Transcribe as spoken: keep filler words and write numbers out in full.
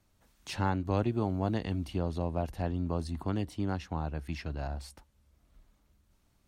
چند باری به عنوان امتیازآورترین بازیکن تیمش معرفی شده است.